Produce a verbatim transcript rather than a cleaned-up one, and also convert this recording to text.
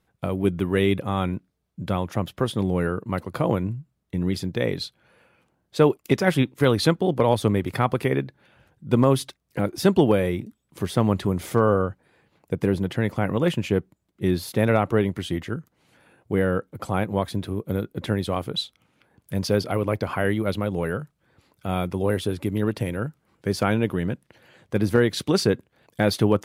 uh, with the raid on Donald Trump's personal lawyer, Michael Cohen, in recent days. So it's actually fairly simple, but also maybe complicated. The most uh, simple way for someone to infer that there's an attorney-client relationship is standard operating procedure, where a client walks into an attorney's office and says, I would like to hire you as my lawyer. Uh, the lawyer says, give me a retainer. They sign an agreement that is very explicit as to what